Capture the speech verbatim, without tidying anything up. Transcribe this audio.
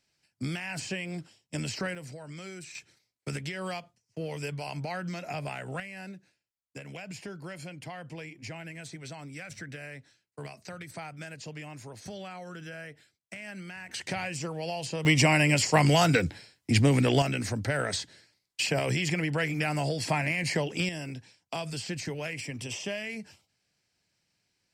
massing in the Strait of Hormuz for the gear up for the bombardment of Iran. Then Webster Griffin Tarpley joining us. He was on yesterday for about thirty-five minutes. He'll be on for a full hour today. And Max Kaiser will also be joining us from London. He's moving to London from Paris. So he's going to be breaking down the whole financial end of the situation. To say